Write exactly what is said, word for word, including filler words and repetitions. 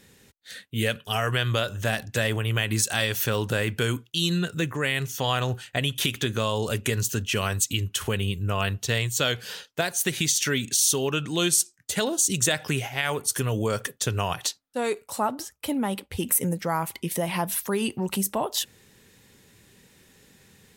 Yep, I remember that day when he made his A F L debut in the grand final and he kicked a goal against the Giants in twenty nineteen. So that's the history sorted. Luce, tell us exactly how it's going to work tonight. So clubs can make picks in the draft if they have free rookie spots.